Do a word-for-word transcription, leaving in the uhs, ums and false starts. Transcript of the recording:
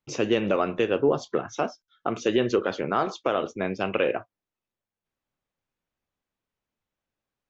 seient davanter de dues places, amb seients ocasionals per als nens enrere.